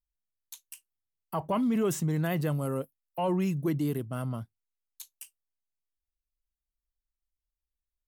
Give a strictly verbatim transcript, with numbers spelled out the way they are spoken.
Akwa mmiri osimiri Niger nwere ọrụ igwe dị ịrịba ama.